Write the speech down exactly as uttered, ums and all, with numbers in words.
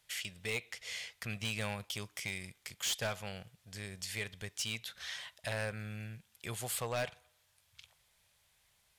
feedback, que me digam aquilo que, que gostavam de, de ver debatido. Um, eu vou falar